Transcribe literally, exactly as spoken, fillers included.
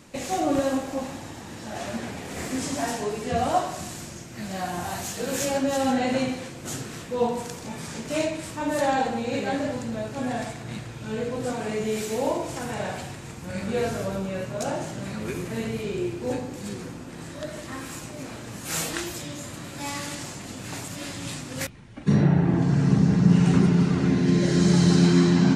또 올려놓고. 자, 글씨 잘 보이죠? 자, 이렇게 하면 레디, 고. 오케이? 카메라, 여기, 딴 데 보지 말고 카메라. 여기 보통 레디, 고. 카메라. 이어서, 원 이어서. 레디, 고.